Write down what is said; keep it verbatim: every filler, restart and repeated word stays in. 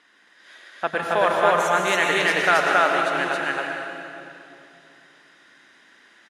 La performance viene ricercata dalla